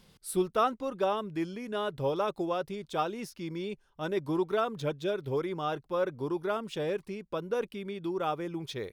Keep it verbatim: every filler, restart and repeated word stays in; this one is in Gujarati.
સુલતાનપુર ગામ દિલ્હીના ધૌલા કુવાથી ચાલીસ કિમી અને ગુરુગ્રામ ઝજ્જર ધોરીમાર્ગ પર ગુરુગ્રામ શહેરથી પંદર કિમી દૂર આવેલું છે.